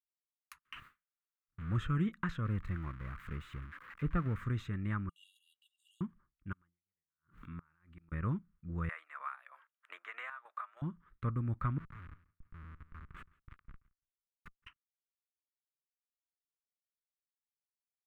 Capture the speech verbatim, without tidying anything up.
Mũcori acorete ng'ombe ya Fresian. Ĩtagwo Fresian nĩ amu na marangi mwerũ guoya-inĩ wayo. Ningĩ nĩ ya gũkamwo tondũ mũkamo